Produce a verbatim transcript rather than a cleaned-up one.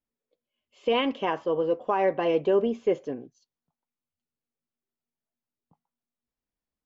Sandcastle was acquired by Adobe Systems.